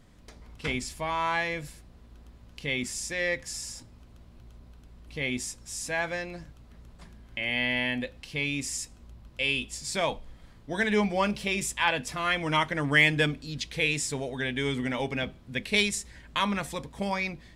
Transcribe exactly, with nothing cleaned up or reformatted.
case five, case six, case seven, and case eight. So we're going to do them one case at a time. We're not going to random each case. So what we're going to do is we're going to open up the case. I'm going to flip a coin.